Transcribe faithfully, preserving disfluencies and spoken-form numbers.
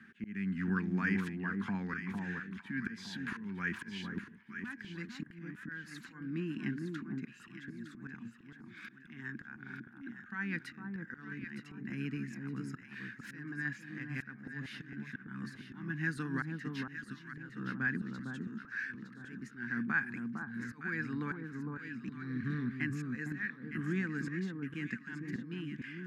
dedicating your life and your calling to this pro-life issue. My conviction came first for me in twenty twenty as well. And uh, prior to the early nineteen eighties, I was a feminist that had abortion. I was a woman has a right to choose her body, which is true. The baby's not her body. So where's the Lord? Mm-hmm. And so as that realization began to come to me,